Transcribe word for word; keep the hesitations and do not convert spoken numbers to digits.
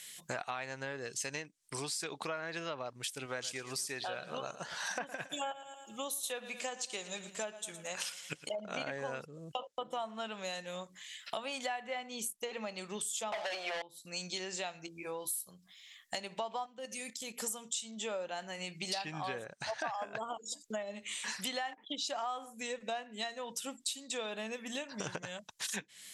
E, aynen öyle. Senin Rusya, Ukraynaca da varmıştır belki, Rusyaca yani, falan. Rusça, Rusça birkaç kelime, birkaç cümle. Yani dil konusunda patlatanlarım yani o. Ama ileride yani isterim hani Rusçam da iyi olsun, İngilizcem de iyi olsun. Hani babam da diyor ki kızım Çince öğren. Hani bilen Çince. Az. Ama Allah aşkına yani bilen kişi az diye ben yani oturup Çince öğrenebilir miyim ya?